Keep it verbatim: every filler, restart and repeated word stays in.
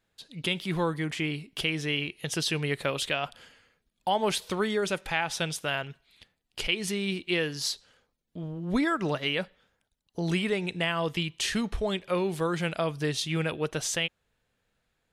Genki Horiguchi, K Z, and Susumu Yokosuka. Almost three years have passed since then. K Z is weirdly leading now the two point oh version of this unit with the same